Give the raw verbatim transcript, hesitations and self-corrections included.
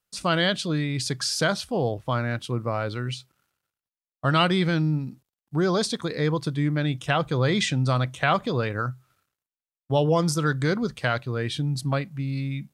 financially successful financial advisors are not even realistically able to do many calculations on a calculator, while ones that are good with calculations might be